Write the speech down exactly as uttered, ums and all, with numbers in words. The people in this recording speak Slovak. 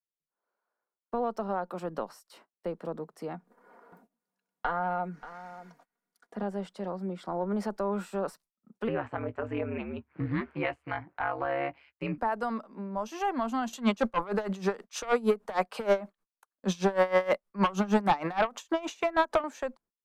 Bolo toho akože dosť, tej produkcie. A, a teraz ešte rozmýšľam, lebo mne sa to už splýva sa mi to s jemnými. Mm-hmm. Jasné, ale tým pádom môžeš aj možno ešte niečo povedať, že čo je také, že možno, že najnáročnejšie na tom všetkom?